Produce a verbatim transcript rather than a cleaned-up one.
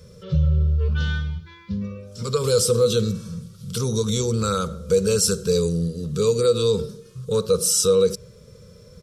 Pa dobro, ja sam rođen drugog juna pedesete u, u Beogradu, otac Aleks